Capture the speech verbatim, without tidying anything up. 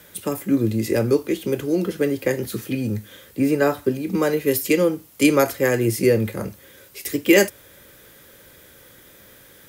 Das Paar Flügel, die es ihr ermöglicht, mit hohen Geschwindigkeiten zu fliegen, die sie nach Belieben manifestieren und dematerialisieren kann. Sie trägt jeder